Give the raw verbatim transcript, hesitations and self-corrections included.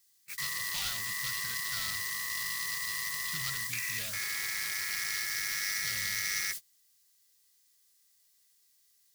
file to push it uh, two hundred B P S.